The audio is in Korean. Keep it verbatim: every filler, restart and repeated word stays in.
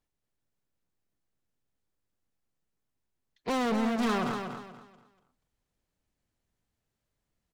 어, 뭔지 알아.